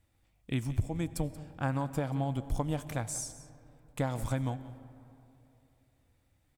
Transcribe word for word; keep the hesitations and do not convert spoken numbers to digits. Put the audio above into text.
Et vous promettons un enterrement de première classe, car vraiment,